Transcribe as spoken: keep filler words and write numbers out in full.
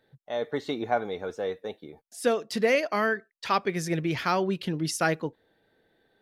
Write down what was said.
I appreciate you having me, Jose. Thank you. So today our topic is going to be how we can recycle